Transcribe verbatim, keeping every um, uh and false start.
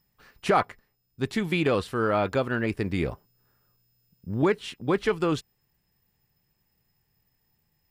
Chuck, the two vetoes for uh, Governor Nathan Deal. Which which of those